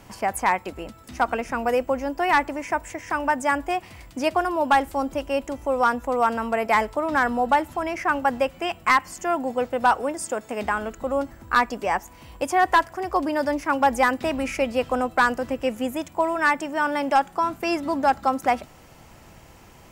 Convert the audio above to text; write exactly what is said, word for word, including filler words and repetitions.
আছে আরটিভি। সকালের সংবাদ এই পর্যন্তই। আরটিভির সবশেষ সংবাদ জানতে যে কোনো মোবাইল ফোন থেকে two four one four one নম্বরে ডায়াল করুন, আর মোবাইল ফোনে সংবাদ দেখতে অ্যাপ স্টোর, গুগল প্লে বা উইন্ডোজ স্টোর থেকে ডাউনলোড করুন আরটিভি অ্যাপস। এছাড়া তাৎক্ষণিক ও বিনোদন সংবাদ জানতে বিশ্বের যে কোনো প্রান্ত থেকে ভিজিট করুন আর TV online dot com, Facebook dot com slash